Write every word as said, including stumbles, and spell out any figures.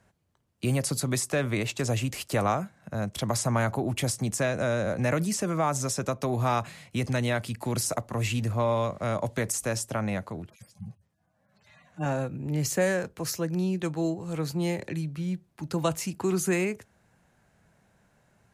Je něco, co byste vy ještě zažít chtěla? Třeba sama jako účastnice. Nerodí se ve vás zase ta touha jet na nějaký kurz a prožít ho opět z té strany jako účastník? Mně se poslední dobou hrozně líbí putovací kurzy,